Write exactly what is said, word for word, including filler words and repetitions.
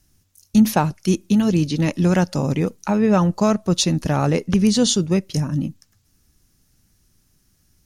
Infatti, in origine l'oratorio aveva un corpo centrale diviso su due piani.